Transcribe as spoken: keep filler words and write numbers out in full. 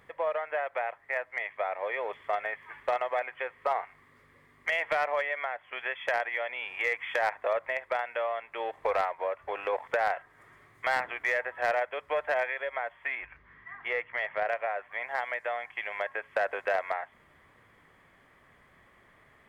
باران در برخی از محورهای استان سیستان و بلوچستان. محورهای مسعود شریانی، یک شهداد نهبندان، دو خرم‌آباد هلخدر. محدودیت تردد با تغییر مسیر. یک محور قزوین همدان کیلومتر صد و ده